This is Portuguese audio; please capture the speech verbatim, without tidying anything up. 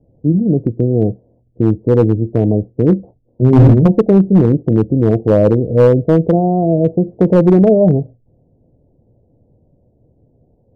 filho, né, que tenha que queira visitar mais tempo. E, uhum. consequentemente, na minha opinião, claro, é encontrar essa encontrar a vida maior, né?